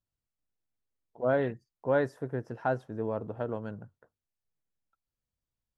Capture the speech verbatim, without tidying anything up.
كويس كويس، فكرة الحذف دي برضه حلوة منك.